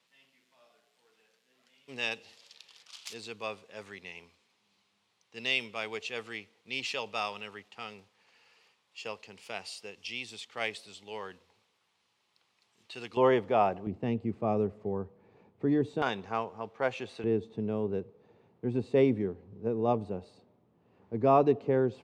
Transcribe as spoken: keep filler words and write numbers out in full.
Thank you, Father, for the name that is above every name, the name by which every knee shall bow and every tongue shall confess that Jesus Christ is Lord. To the glory of God, we thank you, Father, for, for your Son, how, how precious it is to know that there's a Savior that loves us, a God that cares